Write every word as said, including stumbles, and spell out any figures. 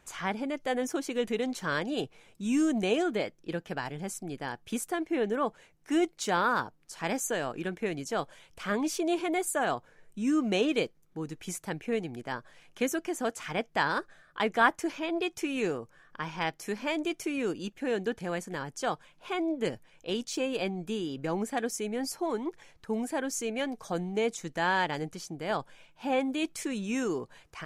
잘 해냈다는 소식을 들은 존이 You nailed it 이렇게 말을 했습니다. 비슷한 표현으로 Good job, 잘했어요 이런 표현이죠. 당신이 해냈어요. You made it 모두 비슷한 표현입니다. 계속해서 잘했다. I've got to hand it to you. I have to hand it to you. 이 표현도 대화에서 나왔죠. hand, H-A-N-D, 명사로 쓰이면 손, 동사로 쓰이면 건네주다 라는 뜻인데요. hand it to you.